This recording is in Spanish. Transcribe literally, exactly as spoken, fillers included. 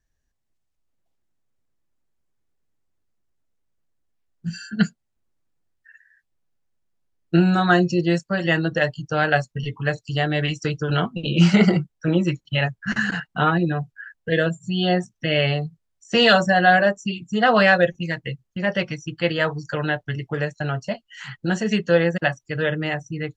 No manches, yo spoileándote aquí todas las películas que ya me he visto y tú no, y tú ni siquiera. Ay, no. Pero sí, este, sí, o sea, la verdad sí, sí la voy a ver, fíjate. Fíjate que sí quería buscar una película esta noche. No sé si tú eres de las que duerme así de